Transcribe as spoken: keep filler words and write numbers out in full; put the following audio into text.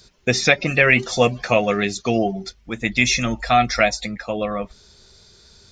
The secondary club colour is gold, with additional contrasting colour of